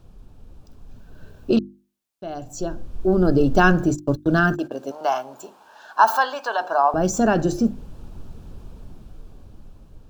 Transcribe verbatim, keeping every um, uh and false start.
Il Persia, uno dei tanti sfortunati pretendenti, ha fallito la prova e sarà giustiziato